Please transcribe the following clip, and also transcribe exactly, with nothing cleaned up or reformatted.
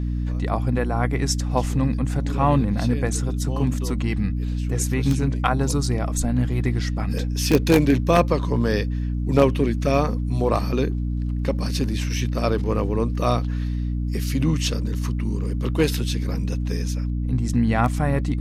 die auch in der Lage ist, Hoffnung und Vertrauen in eine bessere Zukunft zu geben. Deswegen sind alle so sehr auf seine Rede gespannt. Si attende il Papa come un'autorità morale capace di suscitare buona volontà e fiducia nel futuro, e per questo c'è grande attesa. In diesem Jahr feiert die